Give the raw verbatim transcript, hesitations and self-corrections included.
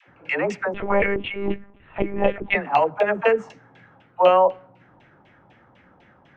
inexpensive way to achieve significant health benefits? Well,